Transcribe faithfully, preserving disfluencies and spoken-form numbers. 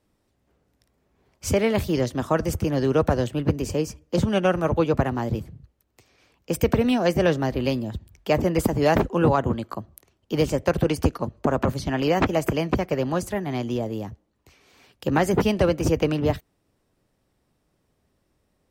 Ser elegidos Mejor Destino de Europa dos mil veintiséis es un enorme orgullo para Madrid. Este premio es de los madrileños, que hacen de esta ciudad un lugar único, y del sector turístico, por la profesionalidad y la excelencia que demuestran en el día a día. Que más de ciento veintisiete mil viajeros